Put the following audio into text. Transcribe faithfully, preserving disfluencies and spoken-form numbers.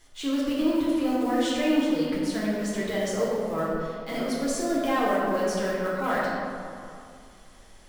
She was beginning to feel more strangely concerning Mister Dennis Oglethorpe, and it was Priscilla Gower who had stirred her heart.